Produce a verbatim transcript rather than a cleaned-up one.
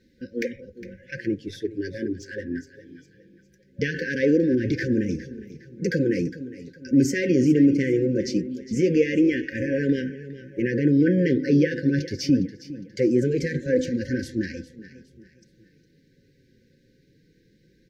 haka nake so kuna gane matsalar nan da haka a rayuwar mu ma duka muna yi duka muna yi misali yanzu idan mutane mun mace zai ga yarinya kararrama ina ganin wannan ai ya kamata ta ce ta ya zama ita ta fara cewa tana suna aiki